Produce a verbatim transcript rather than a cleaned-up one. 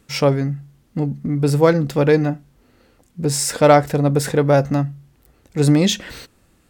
Що він? Ну, безвольна тварина, безхарактерна, безхребетна. Розумієш?